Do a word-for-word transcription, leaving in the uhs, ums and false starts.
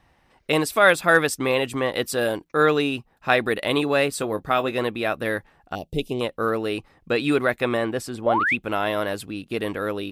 And as far as harvest management, it's an early hybrid anyway, so we're probably going to be out there uh, picking it early. But you would recommend this is one to keep an eye on as we get into early